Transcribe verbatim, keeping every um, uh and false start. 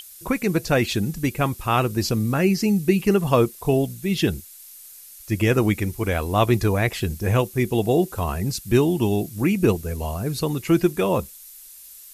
quick invitation to become part of this amazing beacon of hope called Vision. Together we can put our love into action to help people of all kinds build or rebuild their lives on the truth of God.